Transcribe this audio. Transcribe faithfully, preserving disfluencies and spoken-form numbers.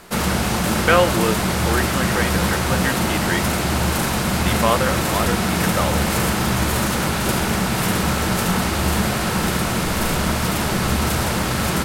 Bell was originally trained under Flinders Dietrich, the father of modern Peter Bell.